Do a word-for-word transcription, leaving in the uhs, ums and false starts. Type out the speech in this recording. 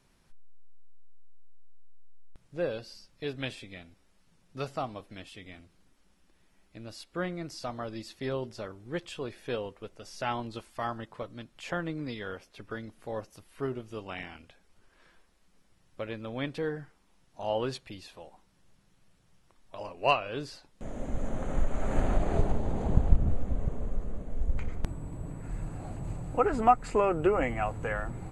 This is Michigan, the thumb of Michigan. In the spring and summer, these fields are richly filled with the sounds of farm equipment churning the earth to bring forth the fruit of the land. But in the winter, all is peaceful. Well, it was. What is Muxloe doing out there?